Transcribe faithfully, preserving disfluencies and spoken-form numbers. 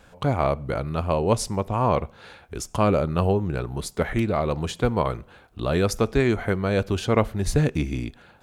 موقعها بأنها وصمة عار، إذ قال أنه من المستحيل على مجتمع لا يستطيع حماية شرف نسائه